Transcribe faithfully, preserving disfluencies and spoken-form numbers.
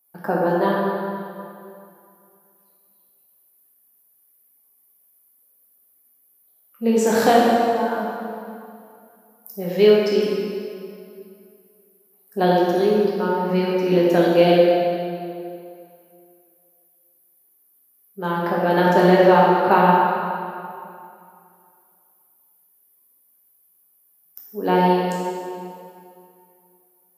akabona להיזכר במה הביא אותי לריטריט, מה מביא אותי לתרגל, מה כוונת הלב העמוקה. אולי